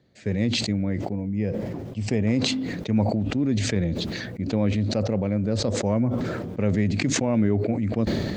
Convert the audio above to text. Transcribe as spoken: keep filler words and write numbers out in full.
diferente, tem uma economia diferente, tem uma cultura diferente. Então a gente está trabalhando dessa forma para ver de que forma eu, enquanto